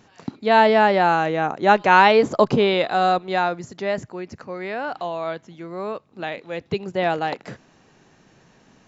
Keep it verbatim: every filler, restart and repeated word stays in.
Yeah, yeah, yeah, yeah, yeah, guys. Okay, um, yeah, we suggest going to Korea or to Europe, like where things there are like